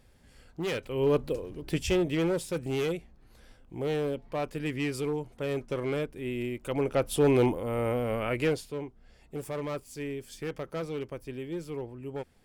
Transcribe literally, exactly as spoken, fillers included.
Нет, вот в течение девяноста дней мы по телевизору, по интернету и коммуникационным э, агентствам информации все показывали по телевизору в любом